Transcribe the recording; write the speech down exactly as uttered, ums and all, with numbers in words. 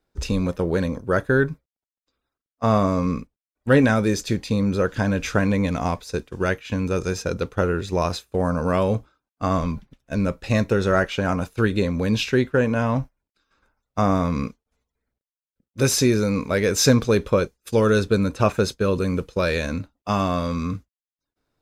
team with a winning record. Um, right now, these two teams are kind of trending in opposite directions. As I said, the Predators lost four in a row, um, and the Panthers are actually on a three-game win streak right now. Um, this season, like it simply put, Florida has been the toughest building to play in. Um,